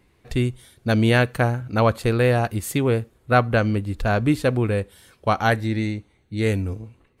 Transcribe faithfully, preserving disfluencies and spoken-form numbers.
na miaka na wachelea, isiwe labda mmejitaabisha bure kwa ajili yenu.